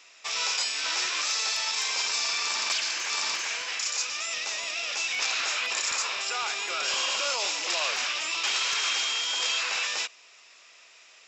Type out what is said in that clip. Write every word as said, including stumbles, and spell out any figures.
Shotgun, middle blow.